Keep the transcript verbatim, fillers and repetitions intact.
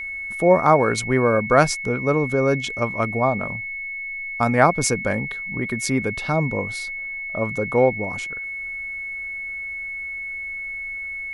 four hours we were abreast the little village of Aguano. On the opposite bank, we could see the tambos of the gold washer.